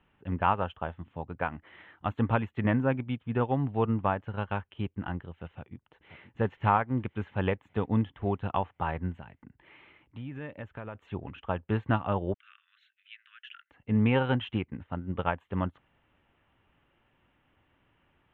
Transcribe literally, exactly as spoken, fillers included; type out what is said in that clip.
im Gazastreifen vorgegangen. Aus dem Palästinensergebiet wiederum wurden weitere Raketenangriffe verübt. Seit Tagen gibt es Verletzte und Tote auf beiden Seiten. Diese Eskalation strahlt bis nach Europa aus, wie in Deutschland. In mehreren Städten fanden bereits Demonstrationen